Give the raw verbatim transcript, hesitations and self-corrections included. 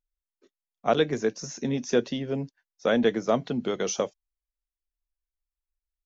Alle Gesetzesinitiativen seien der gesamten Bürgerschaft